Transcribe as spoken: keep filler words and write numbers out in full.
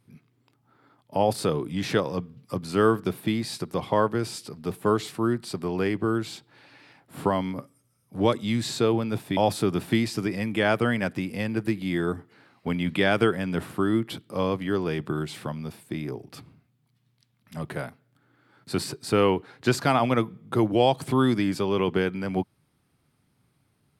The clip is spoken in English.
Also, ye shall ob- observe the feast of the harvest of the firstfruits of the labors from what you sow in the field. Also, the feast of the ingathering at the end of the year, when you gather in the fruit of your labors from the field. Okay. So, so just kind of, I'm going to go walk through these a little bit, and then we'll.